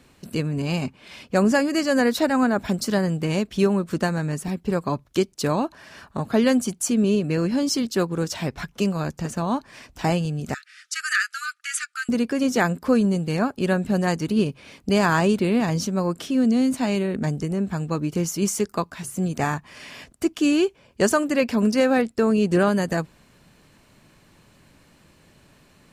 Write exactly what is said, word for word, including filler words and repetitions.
때문에 영상 휴대전화를 촬영하나 반출하는데 비용을 부담하면서 할 필요가 없겠죠. 어, 관련 지침이 매우 현실적으로 잘 바뀐 것 같아서 다행입니다. 최근 아동학대 사건들이 끊이지 않고 있는데요. 이런 변화들이 내 아이를 안심하고 키우는 사회를 만드는 방법이 될 수 있을 것 같습니다. 특히 여성들의 경제활동이 늘어나다